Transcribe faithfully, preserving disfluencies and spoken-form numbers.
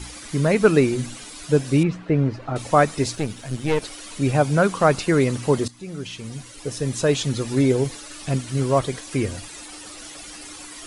You may believe that these things are quite distinct, and yet we have no criterion for distinguishing the sensations of real and neurotic fear.